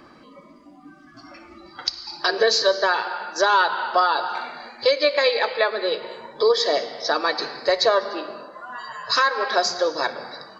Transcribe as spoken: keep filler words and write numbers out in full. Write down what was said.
अंधश्रद्धा, जात पात हे जे काही आपल्यामध्ये दोष आहे सामाजिक, त्याच्यावरती फार मोठा अस्त्र उभारलं.